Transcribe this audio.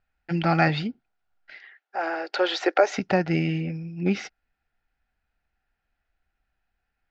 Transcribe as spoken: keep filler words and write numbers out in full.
même dans la vie. Heu, toi, je sais pas si tu as des mmh, oui, s